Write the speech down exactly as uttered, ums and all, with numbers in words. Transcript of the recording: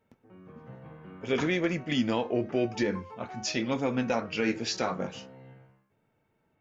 Rydw i wedi blino o bob dim ac yn teimlo fel mynd adre i fy stafell.